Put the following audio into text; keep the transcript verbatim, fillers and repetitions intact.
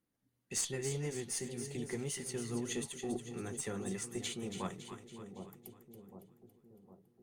Після війни відсидів кілька місяців за участь у націоналістичній банді.